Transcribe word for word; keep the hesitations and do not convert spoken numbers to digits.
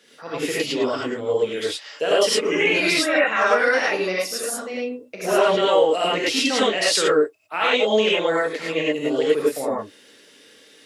probably fifty to one hundred milliliters. That'll typically be used. Is it a powder that you mix with something? Well, no. Uh, the ketone ester, I only am aware of it coming in in liquid form.